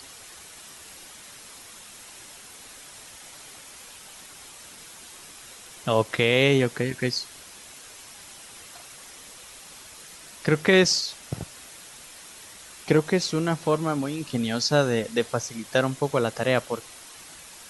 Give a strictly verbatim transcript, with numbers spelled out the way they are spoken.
Ok, ok, ok. Creo que es, creo que es una forma muy ingeniosa de, de facilitar un poco la tarea,